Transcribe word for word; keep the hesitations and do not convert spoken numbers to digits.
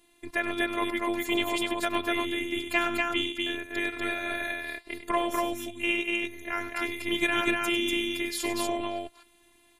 all'interno dei propri confini ospitano dei campi per profughi e anche migranti che sono